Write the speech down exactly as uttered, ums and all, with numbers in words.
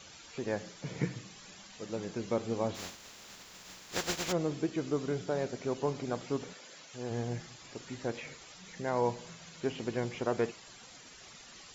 czy nie. Bo dla mnie to jest bardzo ważne. Jak proszę na zbyciu w dobrym stanie takie oponki naprzód, yy, to pisać śmiało. Jeszcze będziemy przerabiać